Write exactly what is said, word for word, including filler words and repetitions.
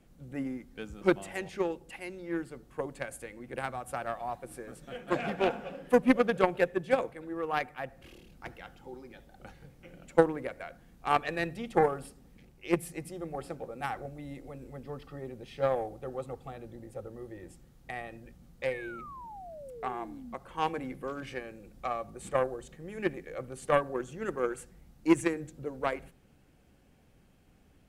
the business potential model. ten years of protesting we could have outside our offices for people for people that don't get the joke. And we were like, I, I, I totally get that. Yeah. Totally get that. Um, and then Detours, it's it's even more simple than that. When we when when George created the show, there was no plan to do these other movies, and a um, a comedy version of the Star Wars community of the Star Wars universe isn't the right